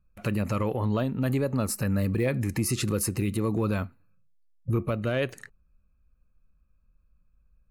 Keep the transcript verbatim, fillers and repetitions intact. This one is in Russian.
Тадята.ру онлайн на девятнадцатое ноября две тысячи двадцать третьего года. Выпадает